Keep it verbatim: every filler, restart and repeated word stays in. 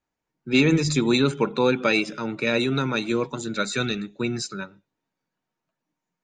Viven distribuidos por todo el país, aunque hay una mayor concentración en Queensland.